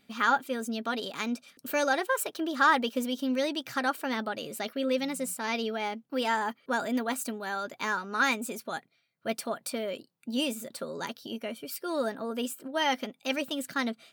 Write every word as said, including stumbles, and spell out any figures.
how it feels in your body. And for a lot of us, it can be hard because we can really be cut off from our bodies. Like, we live in a society where we are, well, in the Western world, our minds is what we're taught to use as a tool. Like, you go through school and all these work and everything's kind of